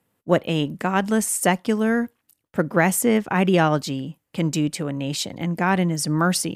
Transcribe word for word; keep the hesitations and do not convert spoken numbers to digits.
what a godless, secular, progressive ideology can do to a nation. And God in his mercy